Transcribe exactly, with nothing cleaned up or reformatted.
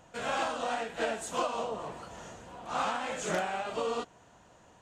A life that's full, I travel.